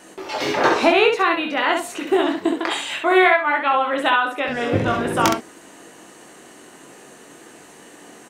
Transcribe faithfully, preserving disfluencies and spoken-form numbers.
Hey, Tiny Desk! We're here at Mark Oliver's house getting ready to film this song.